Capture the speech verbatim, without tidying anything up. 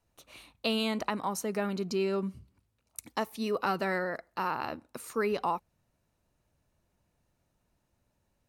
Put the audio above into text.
And I'm also going to do a few other uh, free offers.